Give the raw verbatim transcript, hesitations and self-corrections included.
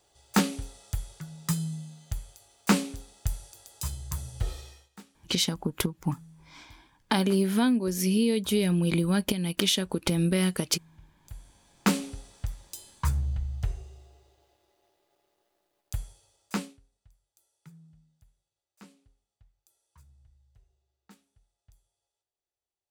kisha kutupwa. Alivaa ngozi hiyo juu ya mwili wake na kisha kutembea katika